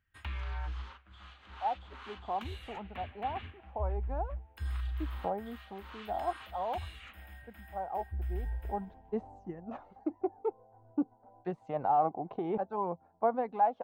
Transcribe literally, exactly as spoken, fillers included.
Herzlich willkommen zu unserer ersten Folge. Ich freue mich so viel auch. Ich bin total aufgeregt und bisschen. bisschen arg, okay. Also wollen wir gleich